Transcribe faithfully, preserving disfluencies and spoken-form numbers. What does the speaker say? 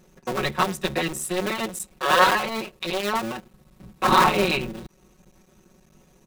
So when it comes to Ben Simmons, I am buying.